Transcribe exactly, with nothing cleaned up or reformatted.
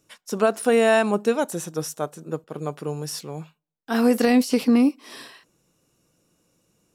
Co byla tvoje motivace se dostat do pornoprůmyslu? Ahoj, zdravím všechny.